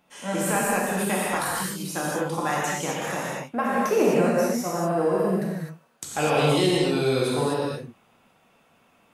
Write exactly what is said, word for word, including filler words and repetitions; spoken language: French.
Et ça, ça peut faire partie du syndrome traumatique après. Marc, qui les donne ces soins amoureux? Alors, ils viennent de ce qu'on appelle